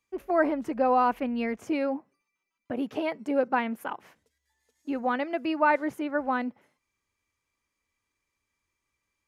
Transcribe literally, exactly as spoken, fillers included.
for him to go off in year two, but he can't do it by himself. You want him to be wide receiver one.